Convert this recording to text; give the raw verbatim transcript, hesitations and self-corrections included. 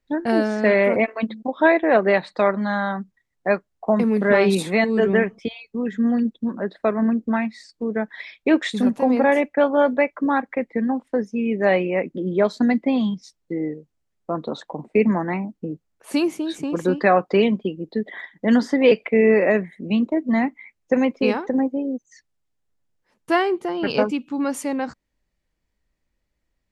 Ah, isso Ah, é, é muito porreiro. Aliás, torna a é muito compra mais e venda de seguro. artigos muito, de forma muito mais segura. Eu costumo comprar é Exatamente. pela back market, eu não fazia ideia. E eles também têm isso de, pronto, eles confirmam, né? E Sim, sim, se o sim, produto sim. é autêntico e tudo. Eu não sabia que a Vinted, né? Também tem, Yeah. também tem isso. Tem, Por tem. É acaso, tipo uma cena